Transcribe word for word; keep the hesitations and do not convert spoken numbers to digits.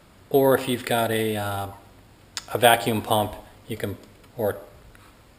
Or if you've got a, uh, a vacuum pump, you can, or